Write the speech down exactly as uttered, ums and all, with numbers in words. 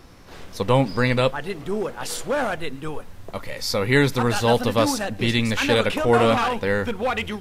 So don't bring it up. I didn't do it. I swear I didn't do it. Okay, so here's the result of us beating the shit out of Corda. There. Then why did you